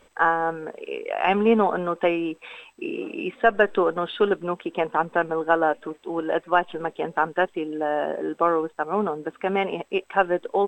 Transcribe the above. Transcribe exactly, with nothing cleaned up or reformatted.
عاملينه انه تي يثبتوا انه شو البنوك كانت عم تعمل غلط والادفايس اللي ما كانت عم تعطي البورو يسمعونهم، بس كمان it covered all